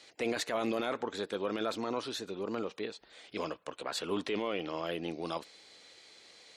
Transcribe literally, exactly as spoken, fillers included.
tengas que abandonar porque se te duermen las manos y se te duermen los pies. Y bueno, porque vas el último y no hay ninguna opción.